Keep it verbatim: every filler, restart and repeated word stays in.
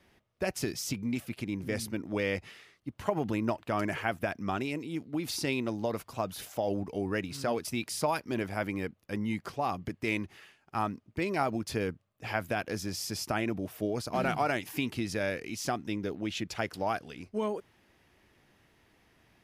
that's a significant investment where you're probably not going to have that money. And you, we've seen a lot of clubs fold already. Mm. So it's the excitement of having a, a new club, but then um, being able to have that as a sustainable force, mm. I don't I don't think is a, is something that we should take lightly. Well,